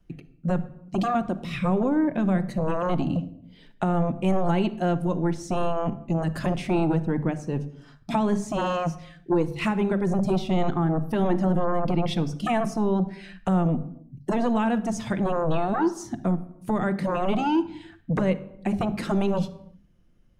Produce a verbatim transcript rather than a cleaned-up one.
the thinking about the power of our community um, in light of what we're seeing in the country with regressive policies, with having representation on film and television and getting shows canceled. Um, there's a lot of disheartening news uh, for our community, but I think coming